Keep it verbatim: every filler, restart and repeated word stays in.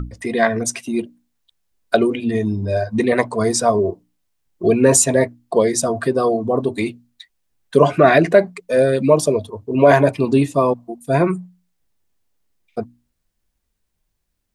كتير يعني ناس كتير قالوا لي ال- الدنيا هناك كويسة و... والناس هناك كويسة وكده، وبرضك إيه تروح مع عيلتك آه، مرسى مطروح، والمياه هناك نظيفة وفاهم.